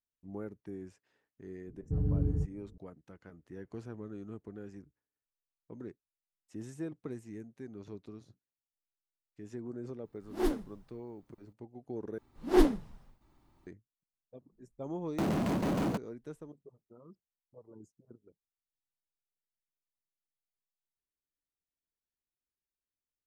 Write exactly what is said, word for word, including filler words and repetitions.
muertes, eh, desaparecidos, cuánta cantidad de cosas, hermano, y uno se pone a decir, hombre, si ese es el presidente de nosotros, que según eso la persona de pronto, pues un poco correcta, estamos jodidos, ahorita estamos gobernados por la izquierda.